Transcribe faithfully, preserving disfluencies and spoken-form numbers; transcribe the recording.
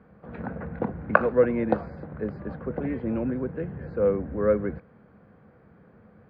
He's not running it as, as, as quickly as he normally would do, so we're over